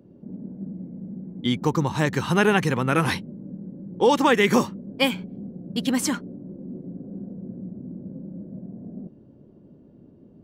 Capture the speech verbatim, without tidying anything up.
一刻も早く離れなければならない。オートバイで行こう。ええ、行きましょう。